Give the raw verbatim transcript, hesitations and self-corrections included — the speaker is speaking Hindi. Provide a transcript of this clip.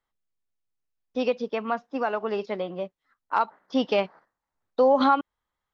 ठीक है ठीक है, मस्ती वालों को ले चलेंगे। अब ठीक है, तो हम